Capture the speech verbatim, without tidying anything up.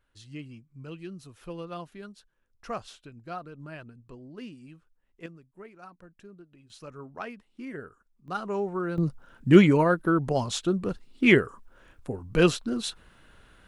Ye millions of Philadelphians, trust in God and man and believe in the great opportunities that are right here, not over in New York or Boston, but here for business,